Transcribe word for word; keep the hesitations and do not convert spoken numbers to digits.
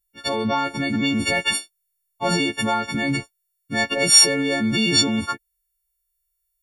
Próbáld meg minket, a nép vált meg, mert egyszerűen bízunk.